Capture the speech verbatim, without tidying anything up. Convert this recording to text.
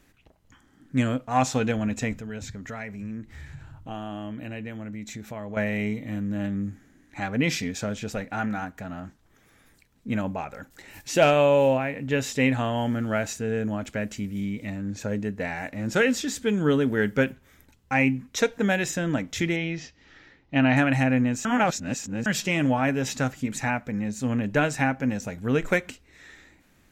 you know, also I didn't want to take the risk of driving, um, and I didn't want to be too far away and then have an issue. So I was just like, I'm not gonna, you know, bother. So I just stayed home and rested and watched bad T V. And so I did that. And so it's just been really weird, but I took the medicine like two days and I haven't had an incident. I don't understand why this stuff keeps happening. Is when it does happen, it's like really quick.